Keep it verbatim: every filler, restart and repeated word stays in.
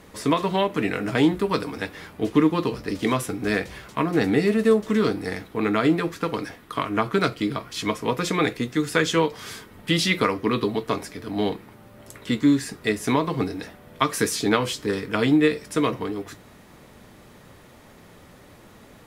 スマートフォンアプリの ライン とかでもね、送ることができますんで、あのね、メールで送るよりね、この ライン で送った方がね、楽な気がします。私もね、結局最初、ピーシー から送ろうと思ったんですけども、結局、えスマートフォンでね、アクセスし直して、ライン で妻の方に送って、